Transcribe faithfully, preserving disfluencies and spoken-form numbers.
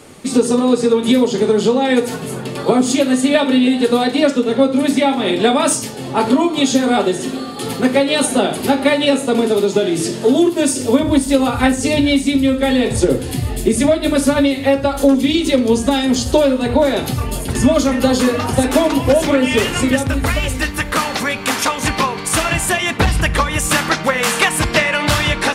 Собралось этому девушек, которые желают вообще на себя примерить эту одежду. Так вот, друзья мои, для вас огромнейшая радость. Наконец-то, наконец-то мы этого дождались. Лурдес выпустила осенне-зимнюю коллекцию. И сегодня мы с вами это увидим, узнаем, что это такое. Сможем даже в таком образе себя представить.